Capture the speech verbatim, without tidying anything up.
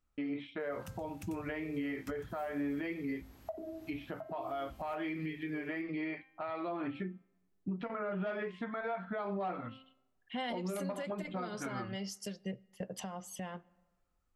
işte fontun rengi vesairenin rengi, işte faremizin rengi ayarlaman için muhtemelen özelleştirmeler falan vardır. He, hepsini tek tek mi özelleştirdi tavsiyen?